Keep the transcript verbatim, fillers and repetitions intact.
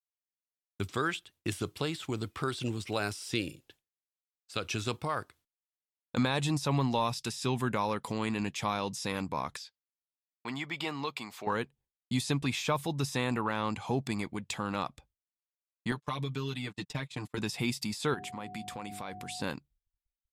The first is the place where the person was last seen, such as a park. Imagine someone lost a silver dollar coin in a child's sandbox. When you begin looking for it, you simply shuffled the sand around hoping it would turn up. Your probability of detection for this hasty search might be twenty-five percent.